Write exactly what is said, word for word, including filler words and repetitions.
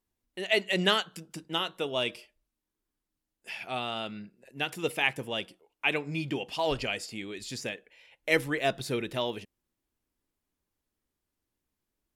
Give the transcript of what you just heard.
and and not not the like, um, not to the fact of like I don't need to apologize to you. It's just that every episode of television